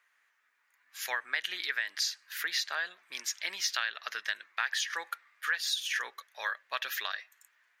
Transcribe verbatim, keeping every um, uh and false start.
For medley events, freestyle means any style other than backstroke, breaststroke, or butterfly.